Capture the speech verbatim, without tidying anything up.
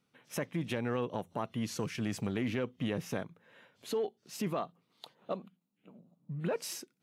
Secretary General of Parti Socialist Malaysia, P S M. So, Siva, um, let's